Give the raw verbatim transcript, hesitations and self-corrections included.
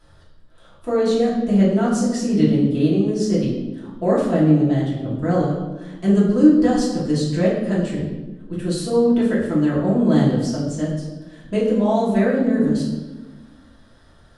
For as yet they had not succeeded in gaining the city or finding the magic umbrella, and the blue dust of this dread country, which was so different from their own land of sunsets, made them all very nervous.